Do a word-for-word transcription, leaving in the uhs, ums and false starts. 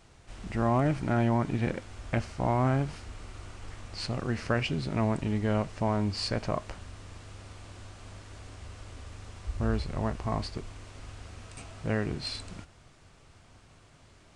drive. Now you want you to F five so it refreshes, and I want you to go find setup. Where is it? I went past it. There it is.